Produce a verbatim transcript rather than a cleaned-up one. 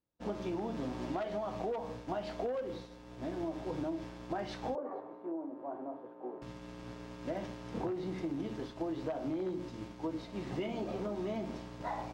Conteúdo, mais uma cor, mais cores, né? Não uma cor não, mais cores que se unem com as nossas cores, né? Cores infinitas, cores da mente, cores que vêm e não mentem.